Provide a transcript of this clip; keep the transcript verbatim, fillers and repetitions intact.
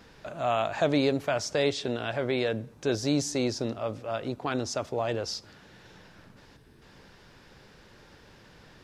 uh, heavy infestation, a heavy uh, disease season of uh, equine encephalitis.